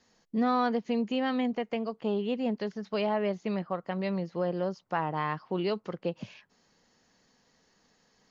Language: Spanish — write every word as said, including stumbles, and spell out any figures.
No, definitivamente tengo que ir y entonces voy a ver si mejor cambio mis vuelos para julio porque